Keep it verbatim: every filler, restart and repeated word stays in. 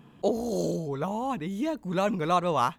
โอ้รอดไอ้เหี้ยกูรอดมึงก็รอดปะวะ